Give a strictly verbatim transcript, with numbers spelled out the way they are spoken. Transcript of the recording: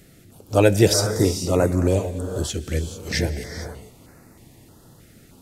Dans l'adversité, dans la douleur, ne se plaignent jamais.